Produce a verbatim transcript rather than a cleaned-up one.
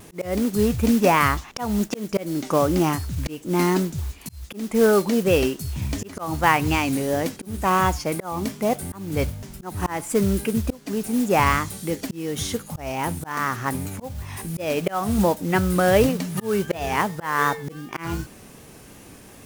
đến quý thính giả trong chương trình Cổ nhạc Việt Nam. Kính thưa quý vị, chỉ còn vài ngày nữa chúng ta sẽ đón Tết âm lịch. Ngọc Hà xin kính chúc quý thính giả được nhiều sức khỏe và hạnh phúc để đón một năm mới vui vẻ và bình an.